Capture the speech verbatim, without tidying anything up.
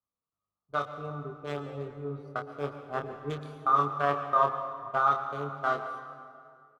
The film became a huge success and its soundtrack topped the franchise.